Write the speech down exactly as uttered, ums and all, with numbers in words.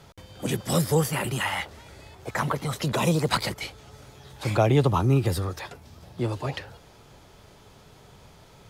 मुझे बहुत जोर से आइडिया है। एक काम करते हैं, उसकी गाड़ी लेके भाग चलते हैं। तो गाड़ी है तो भागने की क्या जरूरत है? ये वो पॉइंट।